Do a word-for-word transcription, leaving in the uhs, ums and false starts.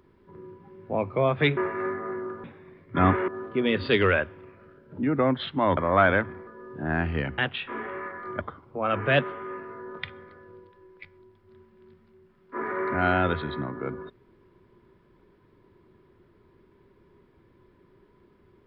Want coffee? No. Give me a cigarette. You don't smoke. A lighter. Ah, uh, here. Match. Want a bet? Ah, uh, this is no good.